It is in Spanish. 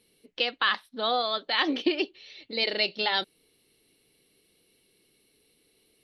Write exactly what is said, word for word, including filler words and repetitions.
¿Qué pasó? O sea, que le reclamé